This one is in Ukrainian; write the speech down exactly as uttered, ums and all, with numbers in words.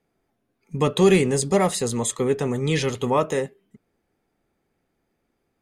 Батурій не збирався з московитами ні жартувати,